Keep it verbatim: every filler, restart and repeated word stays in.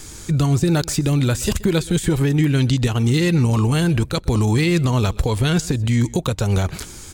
Dans un accident de la circulation survenu lundi dernier, non loin de Kapoloé, dans la province du Haut-Katanga.